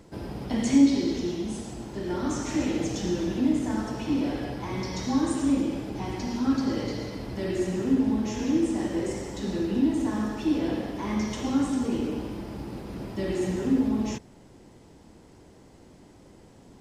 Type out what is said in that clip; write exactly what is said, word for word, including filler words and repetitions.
Attention please, the last trains to Marina South Pier and Tuas Link have departed. There is no more train service to Marina South Pier and Tuas Link. There is no more